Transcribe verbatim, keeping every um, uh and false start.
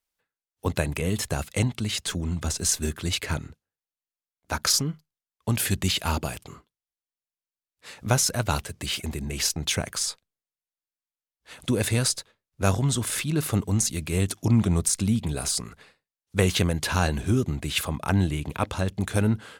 Und dein Geld darf endlich tun, was es wirklich kann. Wachsen und für dich arbeiten. Was erwartet dich in den nächsten Tracks? Du erfährst, warum so viele von uns ihr Geld ungenutzt liegen lassen, welche mentalen Hürden dich vom Anlegen abhalten können